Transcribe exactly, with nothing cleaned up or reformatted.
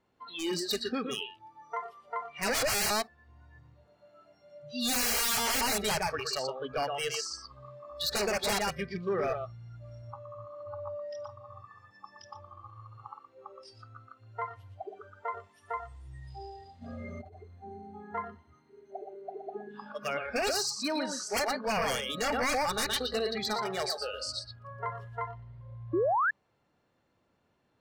Use Takumi. However, yeah, I think I pretty solidly got this. Just gotta watch out for Yukimura. Although her skill is slightly worrying. You know what? I'm actually gonna do something else first.